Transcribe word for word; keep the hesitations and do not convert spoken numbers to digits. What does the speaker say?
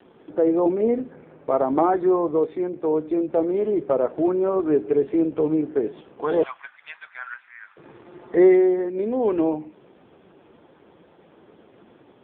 treinta y dos mil, para mayo doscientos ochenta mil y para junio de trescientos mil pesos. ¿Cuál es el ofrecimiento que han recibido? Eh, ninguno.